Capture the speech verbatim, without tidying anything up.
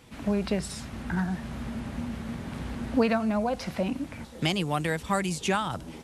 We just are, we don't know what to think. Many wonder if Hardy's job,